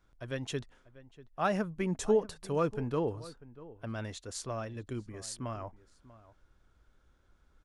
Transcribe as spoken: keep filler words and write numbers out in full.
I ventured. I have been taught to open doors. I managed a sly, lugubrious smile.